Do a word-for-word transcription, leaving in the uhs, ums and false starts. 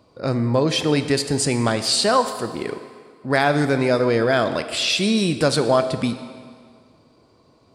emotionally distancing myself from you rather than the other way around. Like, she doesn't want to be